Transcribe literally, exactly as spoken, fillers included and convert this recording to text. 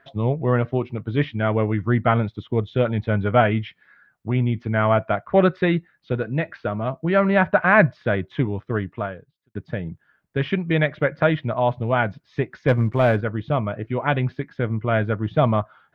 Arsenal, we're in a fortunate position now where we've rebalanced the squad, certainly in terms of age. We need to now add that quality so that next summer we only have to add, say, two or three players to the team. There shouldn't be an expectation that Arsenal adds six, seven players every summer. If you're adding six, seven players every summer,